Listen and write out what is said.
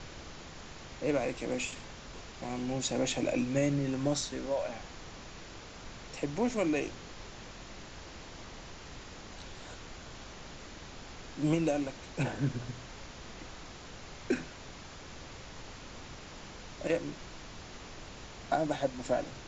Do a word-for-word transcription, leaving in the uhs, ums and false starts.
عيب عليك يا باشا. يا موسى يا باشا، الالماني المصري رائع. تحبوش ولا ايه؟ مين اللي قال لك؟ انا بحبه فعلا.